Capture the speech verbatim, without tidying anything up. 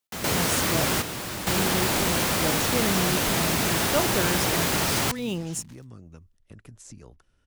filters and screens be among them and concealed.